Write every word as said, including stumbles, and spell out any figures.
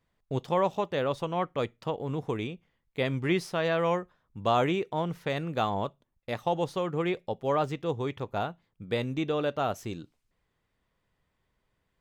ওঠৰশ তেৰ চনৰ তথ্য অনুসৰি কেম্ব্ৰিজশ্বায়াৰৰ বাৰী-অন-ফেন গাঁৱত এশ বছৰ ধৰি অপৰাজিত হৈ থকা বেণ্ডী দল এটা আছিল।